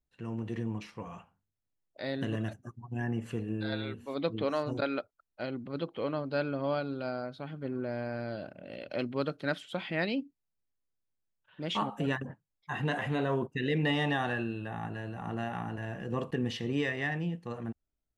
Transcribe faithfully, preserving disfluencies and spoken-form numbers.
اللي هو مدير المشروع. ده اللي انا فاهمه يعني في ال... في البرودكت اونر ده السايت. ال- البرودكت اونر ده اللي هو ال- صاحب ال- البرودكت نفسه، صح يعني؟ ماشي. اه يعني احنا احنا لو اتكلمنا يعني على ال... على ال... على على اداره المشاريع يعني طبعا